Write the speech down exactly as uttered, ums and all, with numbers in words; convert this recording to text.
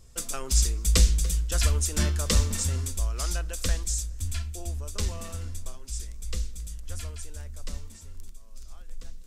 Bouncing, just bouncing like a bouncing ball under the fence, over the wall, bouncing, just bouncing like a bouncing.